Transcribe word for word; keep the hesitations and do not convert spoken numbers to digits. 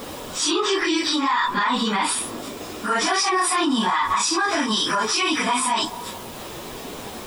新宿行きが参ります。ご乗車の際には足元にご注意ください。